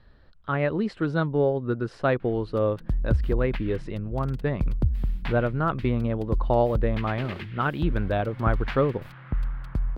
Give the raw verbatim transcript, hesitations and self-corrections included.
I at least resemble the disciples of Aesculapius in one thing, that of not being able to call a day my own, not even that of my betrothal.